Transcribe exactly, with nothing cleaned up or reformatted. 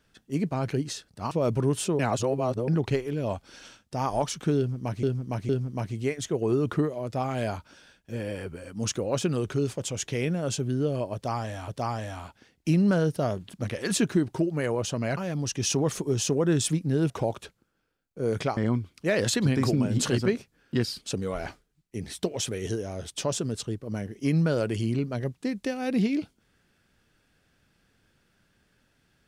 ikke bare gris. Der er Abruzzo, der er sårbart, der er lokale, og der er oksekød, markigianske røde køer, og der er øh, måske også noget kød fra Toskana og så videre, og der er, der er indmad, der, man kan altid købe komaver, som er, der er måske sort, sorte svin nede kogt. Øh, klar. Maven. Ja, ja, simpelthen komaven trip, altså, ikke? Yes. Som jo er en stor svaghed. Jeg er tosset med trip, og man kan indmadre det hele. Man kan, det, der er det hele.